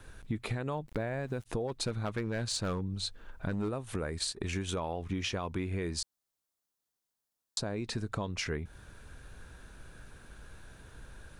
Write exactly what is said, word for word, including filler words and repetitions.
You cannot bear the thoughts of having their Solmes, and Lovelace is resolved you shall be his. Say to the contrary.